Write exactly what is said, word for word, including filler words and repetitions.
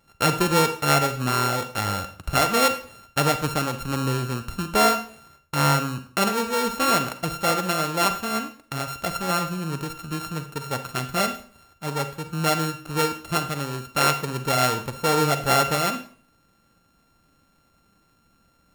I did it out of my uh, apartment. I represented some amazing people, um, and it was really fun. I started my own law firm, uh, specializing in the distribution of digital content. I worked with many great companies back in the day before we had broadband.